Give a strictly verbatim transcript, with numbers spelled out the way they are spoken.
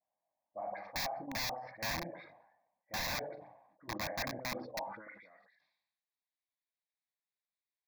But Fatima's hand held to the handles of her shirt.